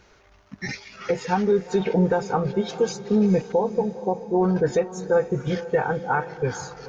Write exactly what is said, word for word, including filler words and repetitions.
Es handelt sich um das am dichtesten mit Forschungsportionen besetzte Gebiet der Antarktis.